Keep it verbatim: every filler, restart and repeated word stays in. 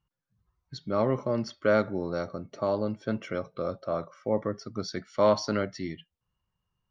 Is meabhrachán spreagúil é chun talamh fiontraíochta atá ag forbairt agus ag phas ionar dír.